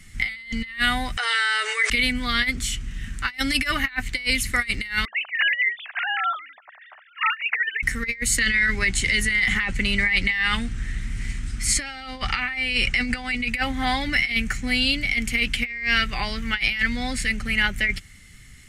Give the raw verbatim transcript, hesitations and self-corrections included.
And now um, we're getting lunch. I only go half days for right now. Career Center, which isn't happening right now. So I am going to go home and clean and take care of all of my animals and clean out their